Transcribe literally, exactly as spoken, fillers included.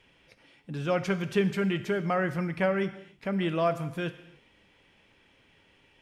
It is I, Trevor Tim, Trinity Trev, Murray from the Curry, coming to you live from First